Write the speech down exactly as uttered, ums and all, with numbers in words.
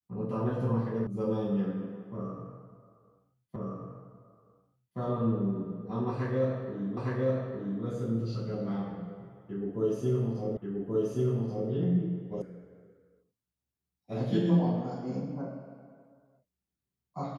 انا اتعاملت مع حاجات زمان يعني ف... ف... فعلا اهم حاجه الناس اللي انت شغال معاهم يبقوا كويسين ومحترمين بس. اكيد احكي لي. طبعا. انا يعني انت